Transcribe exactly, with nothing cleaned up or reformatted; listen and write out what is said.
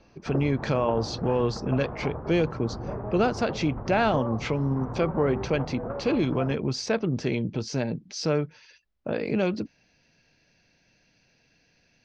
for new cars was electric vehicles, but that's actually down from February twenty-two when it was seventeen percent. So, uh, you know, the